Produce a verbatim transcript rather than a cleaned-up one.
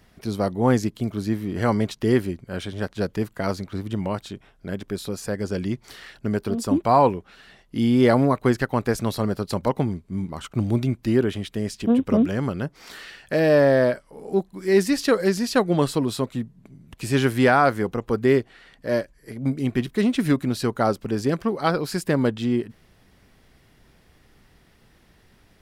entre os vagões e que, inclusive, realmente teve, a gente já, já teve casos, inclusive, de morte, né, de pessoas cegas ali no metrô uhum. de São Paulo. E é uma coisa que acontece não só no metrô de São Paulo, como acho que no mundo inteiro a gente tem esse tipo uhum. de problema, né? É, o, existe, existe alguma solução que, que seja viável para poder é, impedir? Porque a gente viu que, no seu caso, por exemplo, a, o sistema de